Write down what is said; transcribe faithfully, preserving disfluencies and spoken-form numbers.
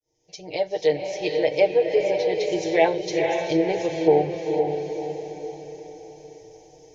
Evidence Hitler ever visited his relatives in Liverpool.